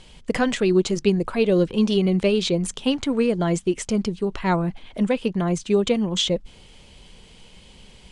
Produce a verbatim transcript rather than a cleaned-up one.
The country which has been the cradle of Indian invasions came to realize the extent of your power and recognized your generalship.